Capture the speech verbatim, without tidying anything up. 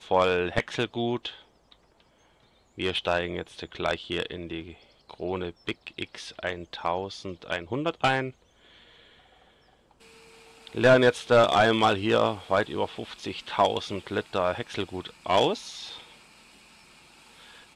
voll Häckselgut. Wir steigen jetzt gleich hier in die Krone Big X elfhundert ein. Leeren jetzt einmal hier weit über fünfzigtausend Liter Häckselgut aus.